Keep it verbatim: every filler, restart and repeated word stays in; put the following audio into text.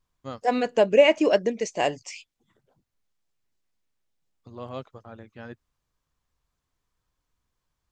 تمام. تمت تبرئتي وقدمت استقالتي. الله اكبر عليك يعني.